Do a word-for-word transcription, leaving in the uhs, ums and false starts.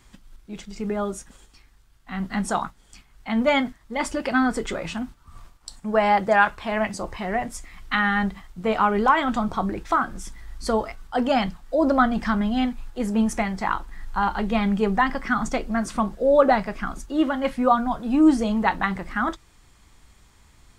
utility bills, and, and so on. And then let's look at another situation where there are parents or parents and they are reliant on public funds. So again, all the money coming in is being spent out. Uh, again, give bank account statements from all bank accounts, even if you are not using that bank account.